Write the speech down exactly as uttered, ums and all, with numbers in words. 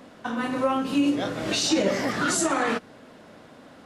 Am I in the wrong key? Yep. Shit. Sorry.